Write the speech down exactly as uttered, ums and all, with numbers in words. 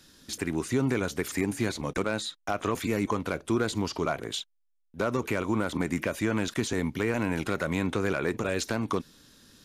Distribución de las deficiencias motoras, atrofia y contracturas musculares. Dado que algunas medicaciones que se emplean en el tratamiento de la lepra están con